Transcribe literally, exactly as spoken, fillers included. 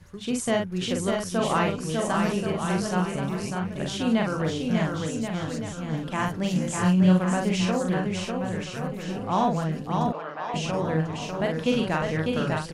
She said we should look so I we somebody did do something, but she never really him. And Kathleen leaned over Mother's shoulder. All wanted all shoulder, but Kitty got there first.